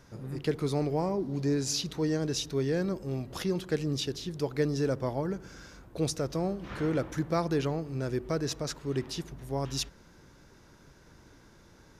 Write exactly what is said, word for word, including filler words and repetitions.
Mmh. Et quelques endroits où des citoyens et des citoyennes ont pris en tout cas l'initiative d'organiser la parole, constatant que la plupart des gens n'avaient pas d'espace collectif pour pouvoir discuter.